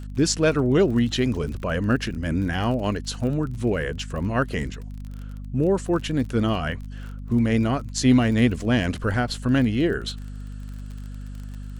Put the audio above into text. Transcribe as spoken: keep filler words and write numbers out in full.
This letter will reach England by a merchantman now on its homeward voyage from Archangel. More fortunate than I, who may not see my native land perhaps for many years.